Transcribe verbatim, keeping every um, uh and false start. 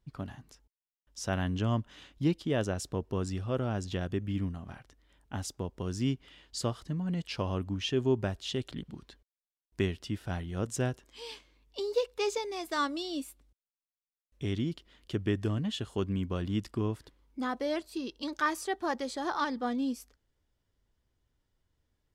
می کنند. سرانجام یکی از اسباب بازی ها را از جعبه بیرون آورد. اسباب بازی ساختمان چهار گوشه و بدشکلی بود. برتی فریاد زد: این یک دژ نظامی است. اریک که به دانش خود میبالید گفت: نه برتی، این قصر پادشاه آلبانی است.